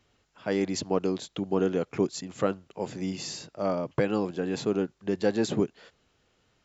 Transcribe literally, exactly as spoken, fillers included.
hire these models to model their clothes in front of this uh panel of judges so the the judges would